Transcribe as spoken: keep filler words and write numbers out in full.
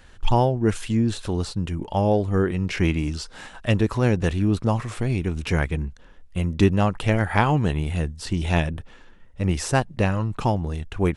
Paul refused to listen to all her entreaties, and declared that he was not afraid of the dragon, and did not care how many heads he had, and he sat down calmly to wait